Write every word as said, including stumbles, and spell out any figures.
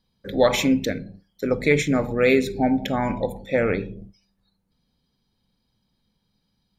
Washington, the location of Ray's hometown of Perry.